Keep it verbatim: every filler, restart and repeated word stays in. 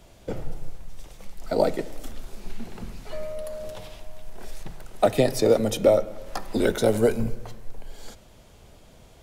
I like it. I can't say that much about lyrics I've written.